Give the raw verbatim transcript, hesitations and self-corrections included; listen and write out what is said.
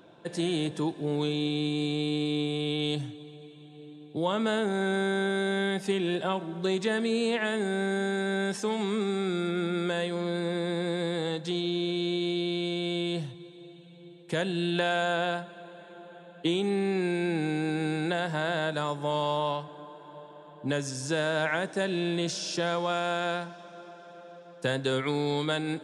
التي تؤويه ومن في الأرض جميعا ثم ينجيه كلا إنها لظى نزاعة للشوى تدعو من